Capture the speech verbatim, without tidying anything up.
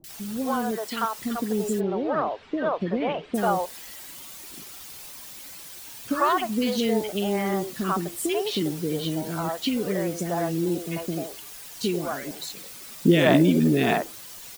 one of the top companies in the world still today. So product vision and compensation vision are two areas that are unique, I think, to our industry. Yeah, and even that